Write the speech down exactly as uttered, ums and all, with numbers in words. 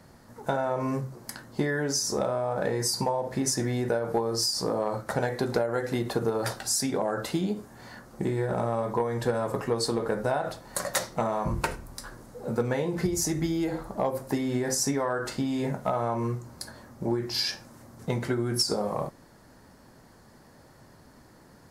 Um, here's uh, a small P C B that was uh, connected directly to the C R T. We are going to have a closer look at that. Um, the main P C B of the C R T, um, which includes uh,